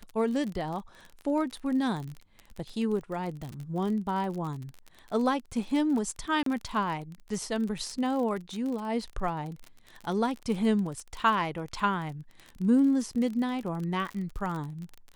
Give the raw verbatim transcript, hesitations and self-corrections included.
or Liddell, fords were none, but he would ride them one by one. Alike to him was time or tide, December snow or July's pride. Alike to him was tide or time, moonless midnight or matin prime.